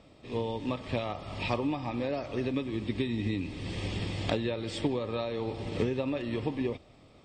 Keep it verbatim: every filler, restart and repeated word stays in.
oo marka xarumaha meelaha ciidamadu ay degan yihiin ayaa la isku weerarayo ciidamo iyo hub iyo